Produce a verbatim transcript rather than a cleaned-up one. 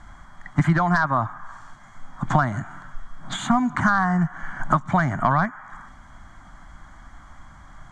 if you don't have a, a plan. Some kind of plan, all right?